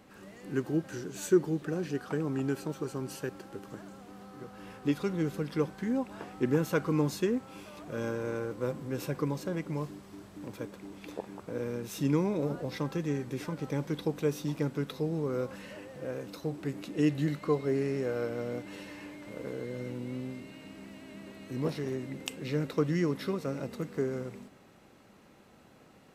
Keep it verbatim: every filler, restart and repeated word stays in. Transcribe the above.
Le groupe, ce groupe-là, je l'ai créé en mille neuf cent soixante-sept à peu près. Les trucs de folklore pur, eh bien ça a commencé, euh, bah, ben, ça a commencé avec moi, en fait. Euh, sinon, on, on chantait des, des chants qui étaient un peu trop classiques, un peu trop, euh, euh, trop édulcorés. Euh, euh, et moi, j'ai introduit autre chose, un, un truc... Euh,